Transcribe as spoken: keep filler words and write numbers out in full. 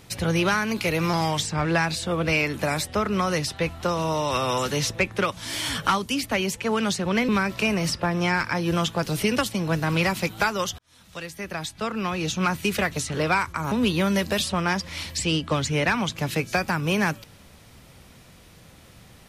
nuestro diván queremos hablar sobre el trastorno de espectro, de espectro autista, y es que, bueno, según el I M A C, en España hay unos cuatrocientos cincuenta mil afectados por este trastorno, y es una cifra que se eleva a un millón de personas si consideramos que afecta también a